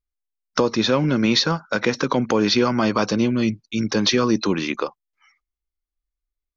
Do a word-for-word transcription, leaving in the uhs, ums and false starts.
Tot i ser una missa, aquesta composició mai va tenir una intenció litúrgica.